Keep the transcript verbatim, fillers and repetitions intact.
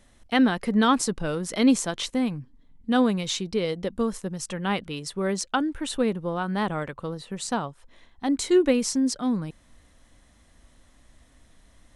Emma could not suppose any such thing, knowing as she did that both the Mister Knightleys were as unpersuadable on that article as herself, and two basins only.